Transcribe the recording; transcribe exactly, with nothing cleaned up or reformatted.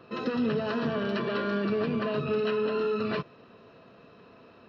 तुम याद आने लगे।